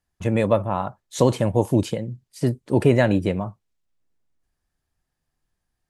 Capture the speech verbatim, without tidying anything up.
全没有办法收钱或付钱，是我可以这样理解吗？